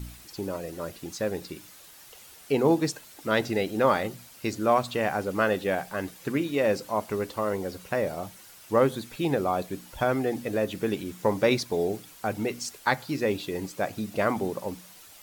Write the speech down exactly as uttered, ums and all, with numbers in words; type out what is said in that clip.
sixty-nine and nineteen seventy. In August nineteen eighty-nine, his last year as a manager and three years after retiring as a player, Rose was penalised with permanent ineligibility from baseball amidst accusations that he gambled on